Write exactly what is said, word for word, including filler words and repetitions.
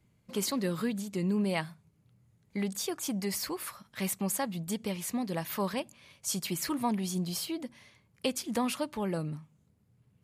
Question de Rudy de Nouméa. Le dioxyde de soufre, responsable du dépérissement de la forêt située sous le vent de l'usine du Sud, est-il dangereux pour l'homme ?